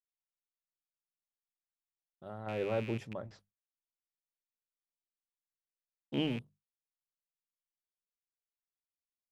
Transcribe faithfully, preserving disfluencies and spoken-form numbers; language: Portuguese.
Ah, lá é bom demais. Hum.